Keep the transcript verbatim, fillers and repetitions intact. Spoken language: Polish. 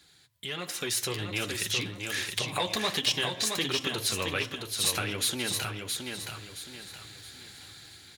i ona Twojej strony nie odwiedzi, to automatycznie z tej grupy docelowej zostanie usunięta.